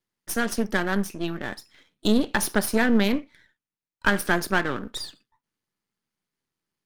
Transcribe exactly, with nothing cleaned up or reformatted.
dels ciutadans lliures i especialment els dels barons.